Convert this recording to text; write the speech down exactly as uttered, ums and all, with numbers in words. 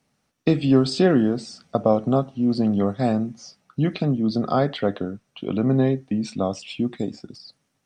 If you're serious about not using your hands, you can use an eye tracker to eliminate these last few cases.